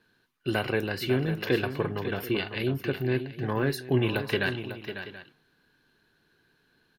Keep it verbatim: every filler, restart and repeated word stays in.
La relación entre la pornografía e Internet no es unilateral.